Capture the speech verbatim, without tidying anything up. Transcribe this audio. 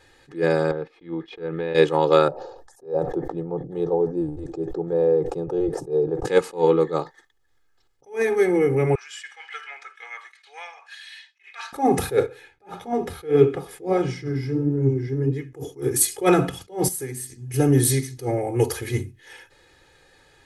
bien Future, mais genre, euh, c'est un peu plus mo- mélodique et tout, mais Kendrick, c'est, il est très fort, le gars. Oui, oui, oui, vraiment, je suis complètement d'accord avec toi. Par contre, par contre, euh, parfois, je, je me, je me dis pourquoi, c'est quoi l'importance c'est- c'est de la musique dans notre vie?